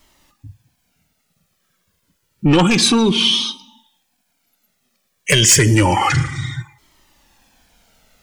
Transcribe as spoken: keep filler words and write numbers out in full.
No Jesús, el Señor.